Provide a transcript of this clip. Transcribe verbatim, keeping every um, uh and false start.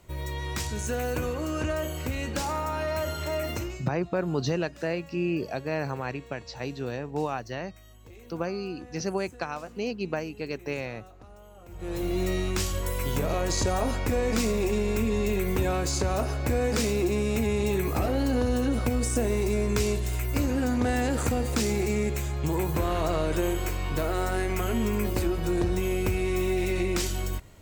जरूरत हिदायत है भाई। पर मुझे लगता है कि अगर हमारी परछाई जो है वो आ जाए तो भाई, जैसे वो एक कहावत नहीं है कि भाई क्या कहते हैं, या शाह करीम या शाह करीम अल हुसैनी इल्मे खफी मुबारक डायमंड जुबली।